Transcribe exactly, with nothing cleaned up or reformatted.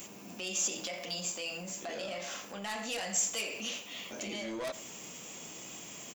basic Japanese things, but yeah. they have unagi on stick. I think if you want